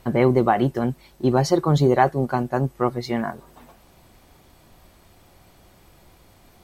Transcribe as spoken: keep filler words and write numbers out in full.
una veu de baríton i va ser considerat un cantant professional.